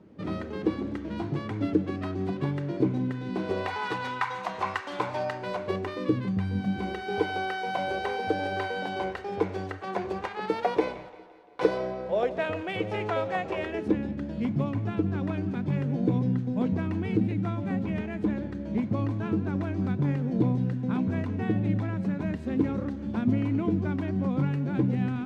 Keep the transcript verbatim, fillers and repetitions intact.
Hoy tan místico que quiere ser y con tanta huelma que jugó. Hoy tan místico que quiere ser y con tanta huelma que jugó. Aunque te disfrace de señor, a mí nunca me podrá engañar.